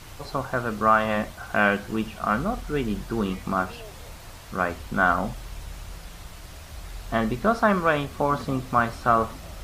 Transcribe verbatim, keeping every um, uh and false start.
Also have a Briar Heart, which are not really doing much right now. And because I'm reinforcing myself